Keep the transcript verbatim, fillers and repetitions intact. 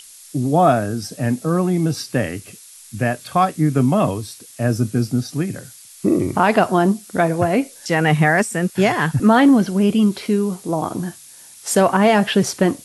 was an early mistake that taught you the most as a business leader? Hmm. I got one right away. Jenna Harrison. Yeah. Mine was waiting too long. So I actually spent